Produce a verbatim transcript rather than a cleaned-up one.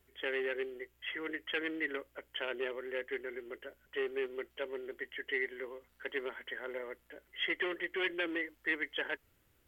Chaviarin, Shuni Chavinilo, Atania, Latinimata, Demi Mutaman, the Pichutillo, Katimahati Halavata. She told it to me, Pivicha